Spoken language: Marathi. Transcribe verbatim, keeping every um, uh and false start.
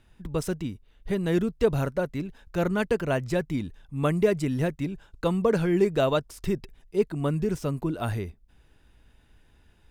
बसती हे नैऋत्य भारतातील कर्नाटक राज्यातील मंड्या जिल्ह्यातील कंबडहಳ್ळी गावात स्थित एक मंदिर संकुल आहे.